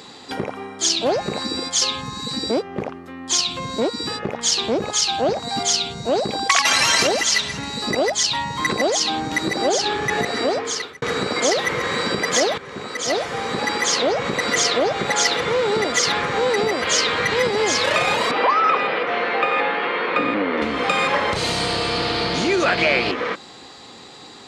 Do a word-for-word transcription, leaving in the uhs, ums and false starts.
You again!